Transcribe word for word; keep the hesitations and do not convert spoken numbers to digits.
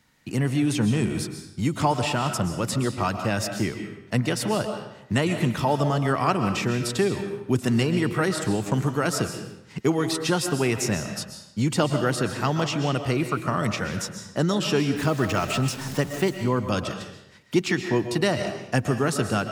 Interviews or news, you call the shots on what's in your podcast queue. And guess what? Now you can call them on your auto insurance too, with the Name Your Price tool from Progressive. It works just the way it sounds. You tell Progressive how much you want to pay for car insurance, and they'll show you coverage options that fit your budget. Get your quote today at progressive dot com.